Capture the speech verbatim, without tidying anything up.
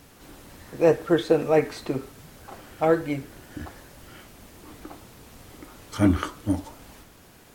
that person likes to argue.